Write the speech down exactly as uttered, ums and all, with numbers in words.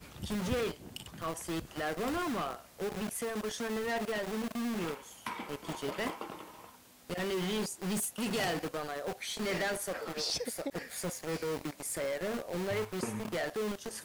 İkinci el tavsiye ettiler bana ama o bilgisayarın başına neler geldiğini bilmiyoruz neticede. Yani ris riskli geldi bana. O kışı neden satıyor kısa, kısa sürede o bilgisayarı? Onlar hep riskli geldi. Onun için